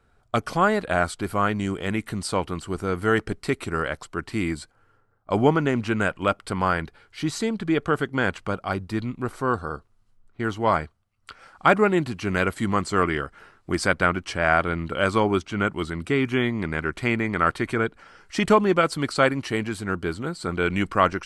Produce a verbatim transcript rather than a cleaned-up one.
A client asked if I knew any consultants with a very particular expertise. A woman named Jeanette leapt to mind. She seemed to be a perfect match, but I didn't refer her. Here's why. I'd run into Jeanette a few months earlier. We sat down to chat, and as always, Jeanette was engaging and entertaining and articulate. She told me about some exciting changes in her business and a new project